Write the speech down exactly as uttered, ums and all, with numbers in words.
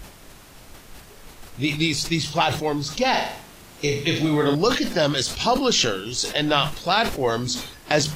the, these these platforms get. If, if we were to look at them as publishers and not platforms, as